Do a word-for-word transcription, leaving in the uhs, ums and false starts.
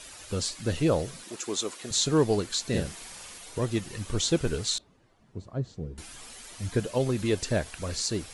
Thus the hill, which was of considerable extent, rugged and precipitous, was isolated, and could only be attacked by sea.